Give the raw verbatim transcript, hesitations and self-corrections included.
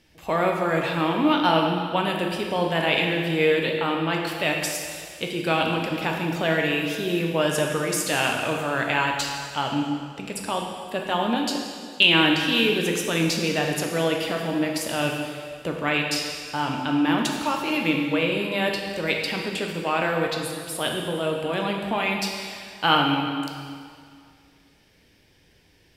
Pour over at home. Um, one of the people that I interviewed, um, Mike Fix, if you go out and look at Caffeine Clarity, he was a barista over at, um, I think it's called Fifth Element, and he was explaining to me that it's a really careful mix of the right um, amount of coffee, I mean weighing it, the right temperature of the water, which is slightly below boiling point. Um,